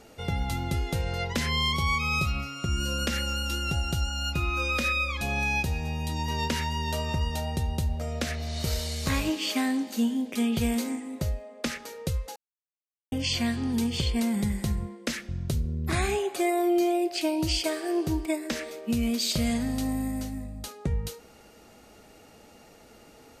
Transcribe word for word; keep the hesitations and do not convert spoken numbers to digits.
爱上一个人，爱上了神，爱得越真，伤得越深。